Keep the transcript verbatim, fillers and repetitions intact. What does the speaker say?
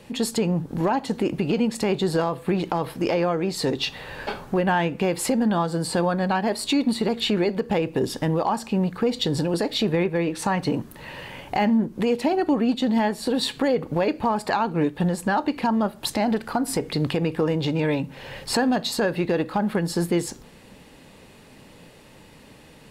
Interesting, right at the beginning stages of, re of the A R research, when I gave seminars and so on, and I'd have students who'd actually read the papers and were asking me questions, and it was actually very, very exciting. And the attainable region has sort of spread way past our group and has now become a standard concept in chemical engineering. So much so, if you go to conferences, there's